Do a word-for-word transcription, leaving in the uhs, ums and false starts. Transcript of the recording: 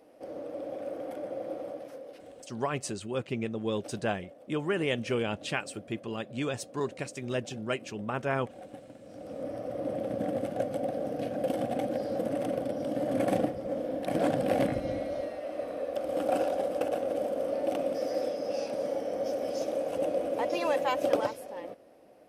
Writers working in the world today. You'll really enjoy our chats with people like U S broadcasting legend Rachel Maddow, I think it went faster last time.